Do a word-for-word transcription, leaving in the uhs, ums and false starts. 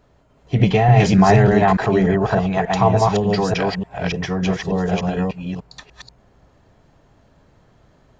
He began his minor league career playing at Thomasville, Georgia, and Georgia, Florida League.